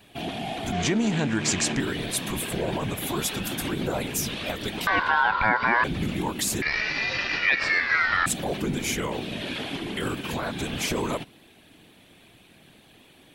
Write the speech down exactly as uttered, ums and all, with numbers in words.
The Jimi Hendrix Experience perform on the first of three nights at the in New York City. Open the show. Eric Clapton showed up